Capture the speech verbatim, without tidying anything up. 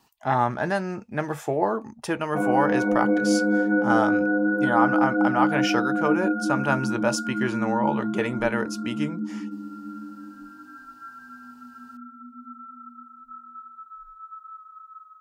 Um, and then number four, tip number four is practice. Um, you know, I'm, I'm, I'm not going to sugarcoat it. Sometimes the best speakers in the world are getting better at speaking.